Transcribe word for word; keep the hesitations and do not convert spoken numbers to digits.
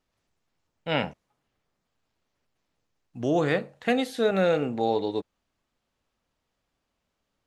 응. 뭐 해? 테니스는 뭐 너도